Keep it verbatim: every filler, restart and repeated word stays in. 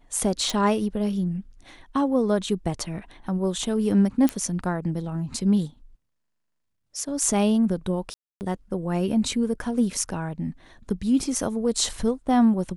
said Scheih Ibrahim. "I will lodge you better, and will show you a magnificent garden belonging to me." So saying, the doorkeeper led the way into the Caliph's garden, the beauties of which filled them with